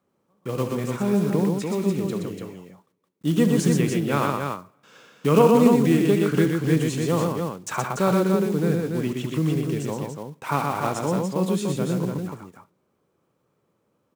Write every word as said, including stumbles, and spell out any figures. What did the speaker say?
여러분의 사연으로 채워질 예정이에요. 이게 무슨 얘기냐? 여러분이 우리에게 글을 보내주시면 작가라는 분은 우리 비프미님께서 다 알아서 써주신다는 겁니다.